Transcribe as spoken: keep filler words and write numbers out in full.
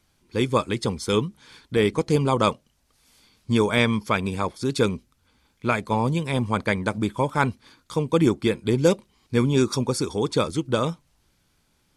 lấy vợ lấy chồng sớm để có thêm lao động. Nhiều em phải nghỉ học giữa chừng. Lại có những em hoàn cảnh đặc biệt khó khăn, không có điều kiện đến lớp nếu như không có sự hỗ trợ giúp đỡ.